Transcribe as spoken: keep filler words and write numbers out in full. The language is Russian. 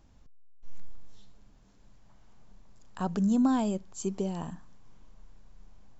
обнимает тебя